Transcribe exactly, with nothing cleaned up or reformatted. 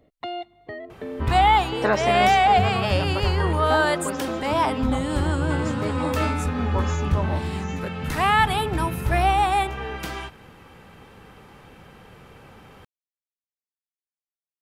Tras el estreno de la película, pues por Ciro Gómez.